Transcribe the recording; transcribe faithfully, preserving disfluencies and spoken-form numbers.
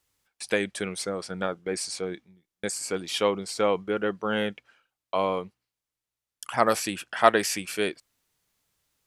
stay to themselves and not basically necessarily show themselves, build their brand, uh, how they see how they see fit.